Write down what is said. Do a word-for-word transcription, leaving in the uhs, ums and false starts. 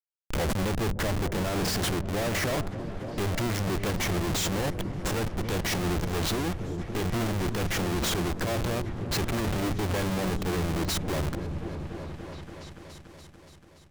of network traffic analysis with Wireshark, intrusion detection with SNOT, threat detection with Brazil, intrusion detection with Suricata, security event monitoring with Splunk.